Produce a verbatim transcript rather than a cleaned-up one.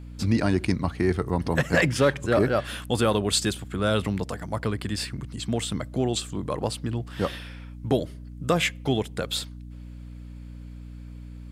niet aan je kind mag geven, want dan... Ja. Exact, okay. ja, ja. Want ja, dat wordt steeds populairder omdat dat gemakkelijker is. Je moet niet smorsen met korrels, vloeibaar wasmiddel. Ja. Bon, Dash Color Tabs.